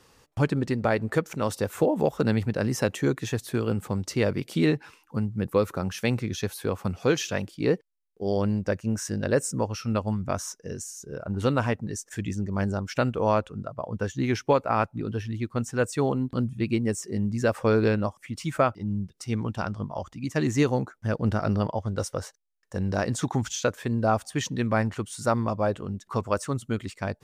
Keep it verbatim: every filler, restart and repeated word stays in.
Heute mit den beiden Köpfen aus der Vorwoche, nämlich mit Alissa Türk, Geschäftsführerin vom T H W Kiel und mit Wolfgang Schwenke, Geschäftsführer von Holstein Kiel. Und da ging es in der letzten Woche schon darum, was es äh, an Besonderheiten ist für diesen gemeinsamen Standort und aber unterschiedliche Sportarten, die unterschiedliche Konstellationen. Und wir gehen jetzt in dieser Folge noch viel tiefer in Themen, unter anderem auch Digitalisierung, äh, unter anderem auch in das, was denn da in Zukunft stattfinden darf zwischen den beiden Clubs, Zusammenarbeit und Kooperationsmöglichkeiten.